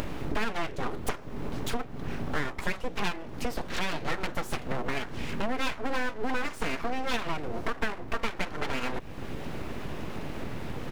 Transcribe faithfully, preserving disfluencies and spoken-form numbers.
ได้งานเกี่ยวกับชุดพระที่ทำที่สุดให้แล้วมันจะเสร็จเร็วมากแล้วเวลาเวลาเวลารักษาเขาง่ายๆเลยหนูก็เป็นก็เป็นเป็นธรรมดา